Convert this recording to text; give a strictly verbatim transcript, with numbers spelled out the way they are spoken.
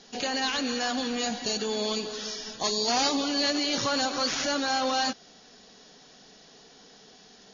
لعلهم يهتدون الله الذي خلق السماوات